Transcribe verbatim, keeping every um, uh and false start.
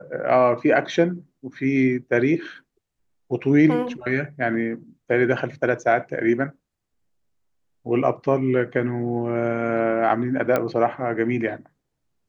اه في اكشن وفي تاريخ وطويل مم. شويه يعني، تقريبا دخل في ثلاث ساعات تقريبا. والابطال كانوا آه عاملين اداء بصراحه جميل يعني.